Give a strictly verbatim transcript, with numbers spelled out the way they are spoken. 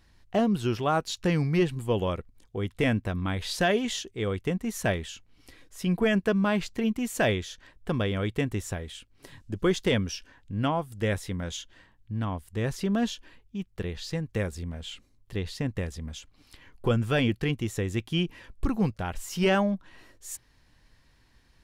Ambos os lados têm o mesmo valor. oitenta mais seis é oitenta e seis. cinquenta mais trinta e seis também é oitenta e seis. Depois temos nove décimas, nove décimas e três centésimas. três centésimas. Quando vem o trinta e seis aqui, perguntar se é um...